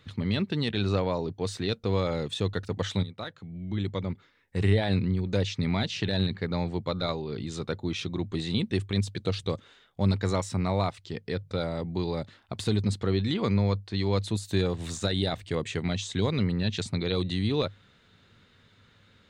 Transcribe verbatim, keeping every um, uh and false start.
момента не реализовал, и после этого все как-то пошло не так. Были потом реально неудачные матчи, реально, когда он выпадал из атакующей группы «Зенита», и, в принципе, то, что он оказался на лавке, это было абсолютно справедливо, но вот его отсутствие в заявке вообще в матче с Лионом меня, честно говоря, удивило.